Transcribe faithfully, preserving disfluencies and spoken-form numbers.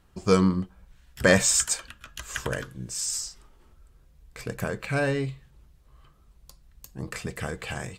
them best friends. Click OK and click OK.